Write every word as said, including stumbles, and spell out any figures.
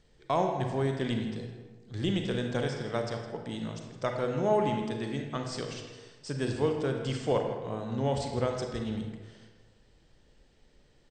Au nevoie de limite. Limitele întăresc relația cu copiii noștri. Dacă nu au limite, devin anxioși. Se dezvoltă diform, nu au siguranță pe nimic.